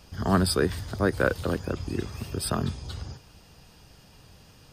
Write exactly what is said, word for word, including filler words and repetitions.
honestly. I like that, I like that view of the sun.